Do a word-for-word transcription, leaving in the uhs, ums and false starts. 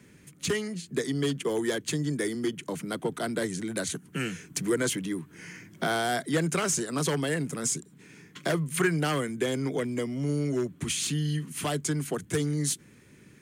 change the image, or we are changing the image of NACOC under his leadership. Mm. To be honest with you, uh, entrance, and that's all my entrance. Every now and then, when the moon will push, fighting for things